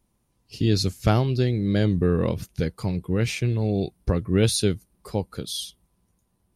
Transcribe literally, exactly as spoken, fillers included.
He is a founding member of the Congressional Progressive Caucus.